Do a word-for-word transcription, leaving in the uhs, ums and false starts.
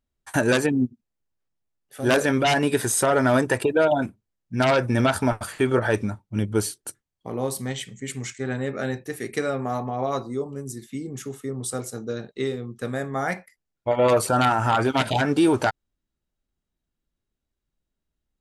لازم لازم بقى نيجي في السهرة انا وانت كده، نقعد نمخمخ فيه براحتنا ونتبسط. فخلاص ماشي، مفيش مشكلة، نبقى نتفق كده مع مع بعض يوم ننزل فيه نشوف فيه المسلسل ده، ايه تمام معاك؟ خلاص انا هعزمك عندي وتعالى.